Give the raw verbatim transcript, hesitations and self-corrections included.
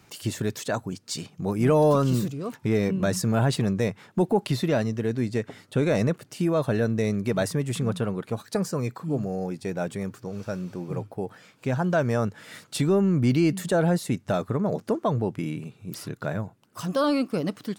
기술에 투자하고 있지. 뭐 이런 기술이요? 예 음. 말씀을 하시는데 뭐 꼭 기술이 아니더라도 이제 저희가 엔에프티와 관련된 게 말씀해주신 것처럼 그렇게 확장성이 크고 뭐 이제 나중엔 부동산도 그렇고 이렇게 한다면 지금 미리 투자를 할 수 있다. 그러면 어떤 방법이 있을까요? 간단하게 그 엔에프티를